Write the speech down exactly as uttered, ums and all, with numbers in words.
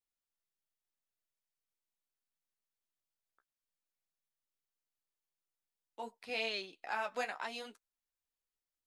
Ok, ah, bueno, hay un,